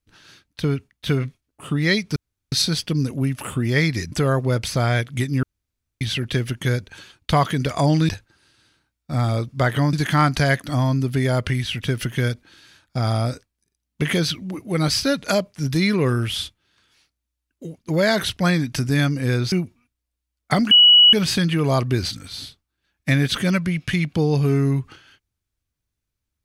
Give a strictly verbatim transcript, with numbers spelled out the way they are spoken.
to to create the system that we've created through our website, getting your certificate, talking to only uh, by going to the contact on the V I P certificate. Uh, because w- when I set up the dealers, w- the way I explain it to them is I'm going to send you a lot of business, and it's going to be people who